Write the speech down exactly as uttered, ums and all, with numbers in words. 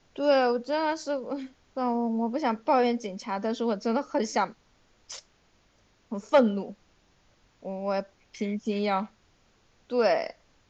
对，我真的是，嗯，我不想抱怨警察，但是我真的很想，很愤怒，我我平心要，对，